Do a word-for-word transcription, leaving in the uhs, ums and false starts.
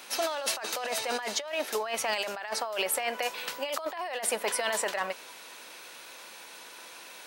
Es uno de los factores de mayor influencia en el embarazo adolescente en el contagio de las infecciones de transmisión.